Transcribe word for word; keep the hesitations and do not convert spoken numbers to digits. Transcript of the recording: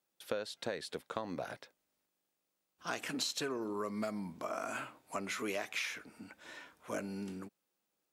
First taste of combat. I can still remember one's reaction when